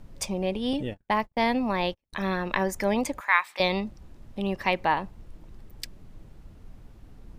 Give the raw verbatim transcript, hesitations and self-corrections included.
opportunity yeah. back then. Like, um, I was going to Crafton, the new Kaipa.